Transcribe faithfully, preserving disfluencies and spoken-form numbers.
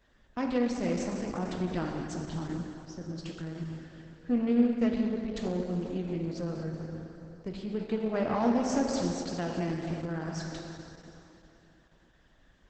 I dare say something ought to be done at some time, said Mister Gray, who knew that he would be told when the evening was over, that he would give away all his substance to that man if he were asked.